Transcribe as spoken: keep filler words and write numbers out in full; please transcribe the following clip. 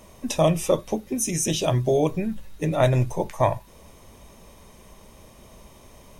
Im Wintern verpuppen sie sich am Boden in einem Kokon.